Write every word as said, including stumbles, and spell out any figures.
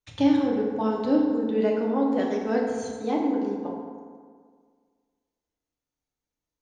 Car le point d'orgue de la grande révolte syrienne au Liban.